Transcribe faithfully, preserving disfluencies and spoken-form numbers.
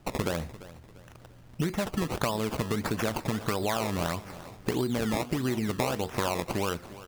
today. New Testament scholars have been suggesting for a while now that we may not be reading the Bible for all it's worth.